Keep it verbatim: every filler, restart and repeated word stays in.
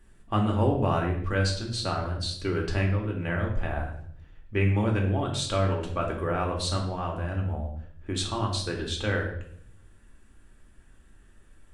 On the whole body pressed in silence through a tangled and narrow path, being more than once startled by the growl of some wild animal whose haunts they disturbed.